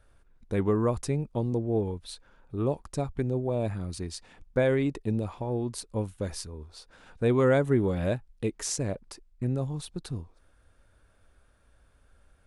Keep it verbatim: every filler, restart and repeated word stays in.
They were rotting on the wharves, locked up in the warehouses, buried in the holds of vessels. They were everywhere except in the hospital.